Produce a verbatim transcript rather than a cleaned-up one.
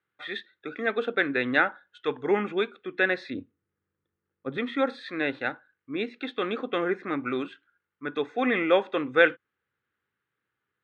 το χίλια εννιακόσια πενήντα εννιά στο Brunswick του Tennessee. Ο Jim Stewart στη συνέχεια μοιήθηκε στον ήχο των Rhythm and Blues με το Fall in Love των Velvet.